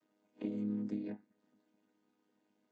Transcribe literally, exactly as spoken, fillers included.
India